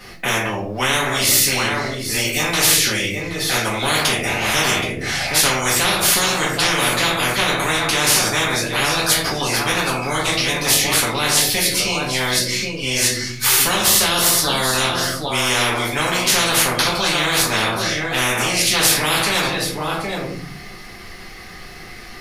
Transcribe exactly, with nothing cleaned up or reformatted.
and where we see the industry and the market heading. So without further ado, I've got, I've got a great guest. His name is Alex Poole. He's been in the mortgage industry for the last fifteen years. He's from South Florida. We, uh, we've known each other for a couple of years now, and he's just rocking it.